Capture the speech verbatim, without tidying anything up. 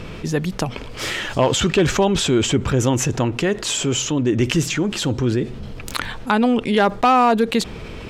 les habitants. Alors, sous quelle forme se, se présente cette enquête ? Ce sont des, des questions qui sont posées ? Ah non, il n'y a pas de questions.